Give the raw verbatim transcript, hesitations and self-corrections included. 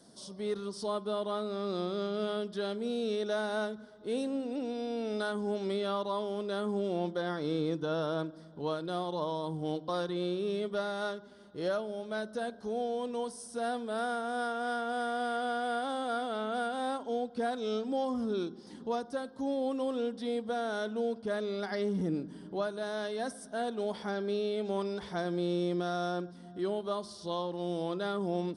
اصبر صبرا جميلا إنهم يرونه بعيدا ونراه قريبا يوم تكون السماء كالمهل وتكون الجبال كالعهن ولا يسأل حميم حميما يبصرونهم